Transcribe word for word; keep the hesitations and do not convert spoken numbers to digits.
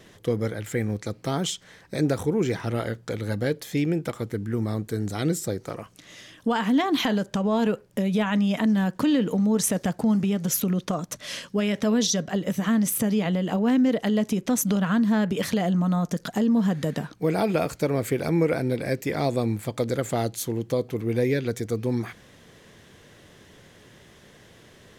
أكتوبر ألفين وثلاثة عشر عند خروج حرائق الغابات في منطقة بلو ماونتنز عن السيطرة. وإعلان حالة طوارئ يعني أن كل الأمور ستكون بيد السلطات، ويتوجب الإذعان السريع للأوامر التي تصدر عنها بإخلاء المناطق المهددة. ولعل أخطر ما في الأمر أن الآتي أعظم، فقد رفعت سلطات الولاية التي تضم